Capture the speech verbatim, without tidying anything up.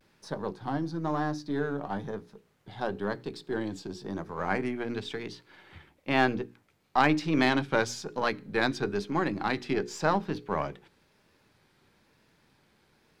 Several times in the last year, I have had direct experiences in a variety of industries. And I T manifests, like Dan said this morning, I T itself is broad.